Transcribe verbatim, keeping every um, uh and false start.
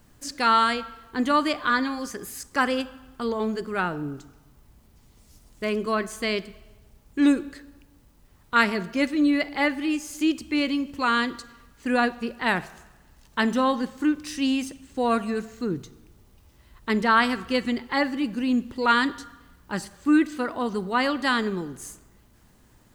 the sky and all the animals that scurry along the ground. Then God said, "Look, I have given you every seed-bearing plant throughout the earth, and all the fruit trees for your food. And I have given every green plant as food for all the wild animals.